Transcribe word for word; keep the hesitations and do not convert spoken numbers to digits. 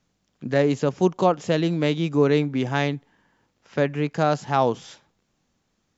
there is a food court selling Maggi Goreng behind Frederica's house